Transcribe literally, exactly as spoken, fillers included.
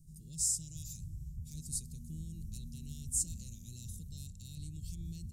والصراحة، حيث ستكون القناة سائرة على خطى آل محمد